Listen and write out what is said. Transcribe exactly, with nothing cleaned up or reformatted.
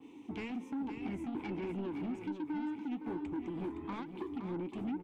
डेढ़ सौ ऐसी एलर्जी की शिकायत रिपोर्ट होती है। आपकी कम्युनिटी में